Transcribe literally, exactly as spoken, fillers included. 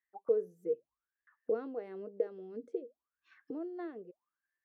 Kozze. Wambwa yamuddamu nti, munnange